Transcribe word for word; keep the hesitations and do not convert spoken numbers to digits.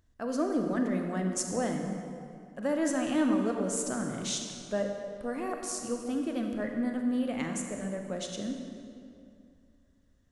I was only wondering why Miss Gwen. That is, I am a little astonished, but perhaps you'll think it impertinent of me to ask another question.